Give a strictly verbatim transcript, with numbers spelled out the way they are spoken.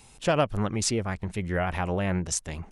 Shut up and let me see if I can figure out how to land this thing.